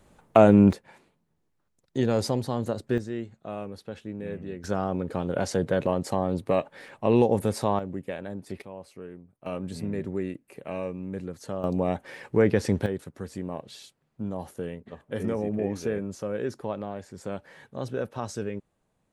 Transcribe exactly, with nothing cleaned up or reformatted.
And you know, sometimes that's busy, um, especially near the Mm. exam and kind of essay deadline times. But a lot of the time, we get an empty classroom, um, just Mm. midweek, um, middle of term, where we're getting paid for pretty much nothing Oh, if no easy one walks peasy. in. So it is quite nice. It's a nice bit of passive income.